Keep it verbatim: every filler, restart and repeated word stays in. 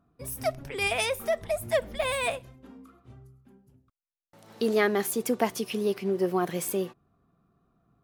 S'il te plaît, s'il te plaît, s'il te plaît. Il y a un merci tout particulier que nous devons adresser